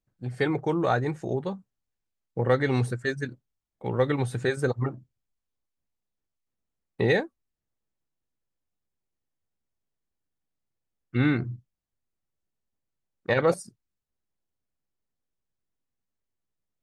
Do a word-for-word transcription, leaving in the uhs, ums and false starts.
الفيلم كله قاعدين في اوضه، والراجل المستفز ال- والراجل المستفز اللي عمل ايه. امم يعني بس